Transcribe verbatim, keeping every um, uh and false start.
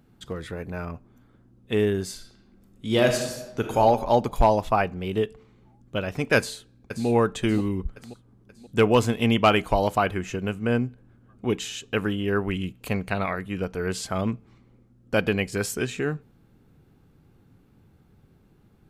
scores right now is yes, the qual all the qualified made it, but I think that's more to there wasn't anybody qualified who shouldn't have been, which every year we can kind of argue that there is some that didn't exist this year.